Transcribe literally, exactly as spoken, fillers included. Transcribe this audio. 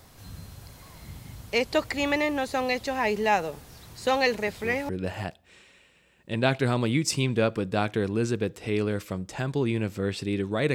Estos crímenes no son hechos aislados, son el reflejo. For that. And Doctor Hummel, you teamed up with Doctor Elizabeth Taylor from Temple University to write a